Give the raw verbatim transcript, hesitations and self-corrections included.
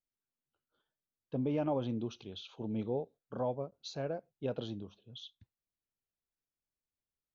També hi ha noves indústries: formigó, roba, cera i altres indústries.